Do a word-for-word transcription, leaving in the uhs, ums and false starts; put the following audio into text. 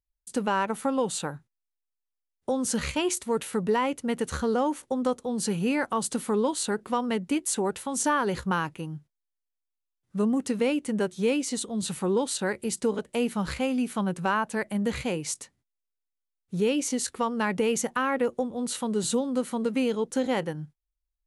de ware Verlosser. Onze geest wordt verblijd met het geloof omdat onze Heer als de Verlosser kwam met dit soort van zaligmaking. We moeten weten dat Jezus onze Verlosser is door het evangelie van het water en de geest. Jezus kwam naar deze aarde om ons van de zonde van de wereld te redden.